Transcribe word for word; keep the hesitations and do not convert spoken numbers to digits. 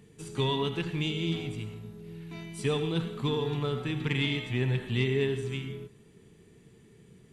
сколотых медей, темных комнат и бритвенных лезвий.